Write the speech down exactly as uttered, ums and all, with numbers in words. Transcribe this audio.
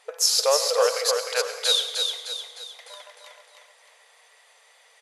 Stunned or at least dense.